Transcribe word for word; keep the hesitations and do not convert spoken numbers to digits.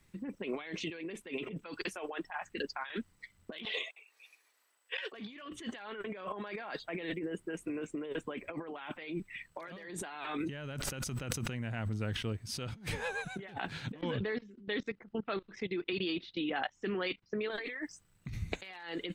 this thing? Why aren't you doing this thing? And can focus on one task at a time. Like, like you don't sit down and go, oh my gosh, I got to do this, this, and this, and this, like overlapping. Or oh, there's um. Yeah, that's that's a, that's a thing that happens actually. So. Yeah, there's, oh. there's there's a couple folks who do A D H D uh, simulate simulators, and if